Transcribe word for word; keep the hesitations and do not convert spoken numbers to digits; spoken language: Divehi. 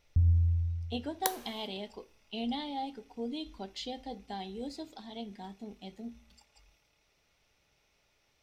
އިގޮތަށް އައި ރެއަކު އޭނާއާއި ކުލީ ކޮޓްރިއަކަށް ދާން ޔޫސުފް އަހަރެން ގާތުން އެދުން